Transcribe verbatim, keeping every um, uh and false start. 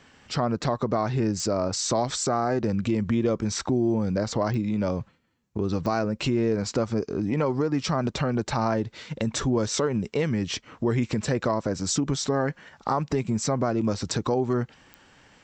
trying to talk about his uh, soft side and getting beat up in school, and that's why he, you know, was a violent kid and stuff, you know, really trying to turn the tide into a certain image where he can take off as a superstar. I'm thinking somebody must have took over